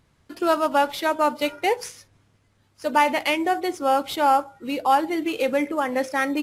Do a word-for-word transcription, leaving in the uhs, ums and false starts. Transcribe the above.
Through our workshop objectives. So by the end of this workshop, we all will be able to understand the